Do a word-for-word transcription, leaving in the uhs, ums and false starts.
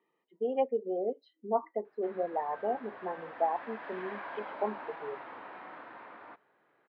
Weder gewillt, noch dazu in der Lage, mit meinen Daten vernünftig umzugehen.